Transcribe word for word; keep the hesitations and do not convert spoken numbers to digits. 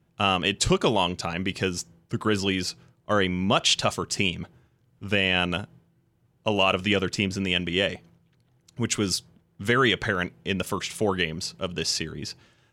Um, it took a long time because the Grizzlies are a much tougher team than a lot of the other teams in the N B A, which was very apparent in the first four games of this series.